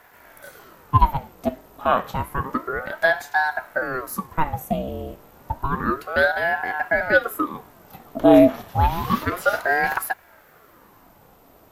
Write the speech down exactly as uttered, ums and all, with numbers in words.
Oh, that's offended. That's not her supremacy. Murder to murder, beautiful. But when it's a